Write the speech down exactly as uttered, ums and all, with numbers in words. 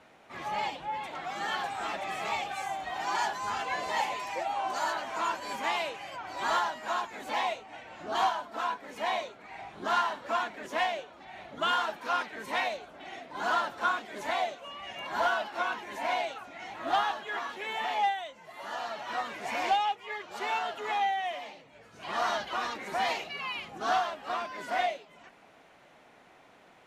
Love conquers hate.